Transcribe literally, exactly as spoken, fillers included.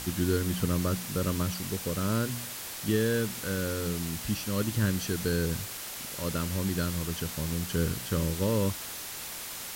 وجود داره میتونن بس برن مشروب بخورن. یه پیشنهادی که همیشه به آدم ها میدن، حالا چه خانم چه چه آقا،